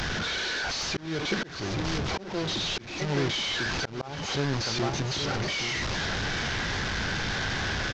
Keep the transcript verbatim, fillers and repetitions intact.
Stereotypically, locals speak English to lack fluency in Spanish.